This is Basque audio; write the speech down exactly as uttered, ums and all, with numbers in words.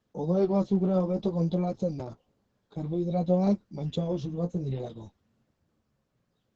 Odoeko azukrea hobeto kontrolatzen da, karbohidratoak mantsoago xurgatzen direlako.